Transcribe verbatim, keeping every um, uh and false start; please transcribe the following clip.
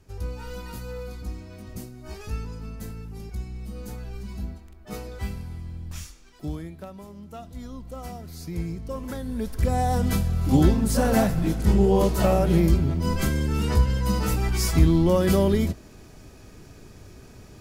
Kuinka monta iltaa siitä on mennytkään, kun sä lähdit luotani. Silloin oli